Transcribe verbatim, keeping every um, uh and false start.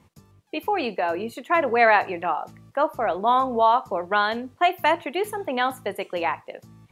Before you go, you should try to wear out your dog. Go for a long walk or run, play fetch, or do something else physically active.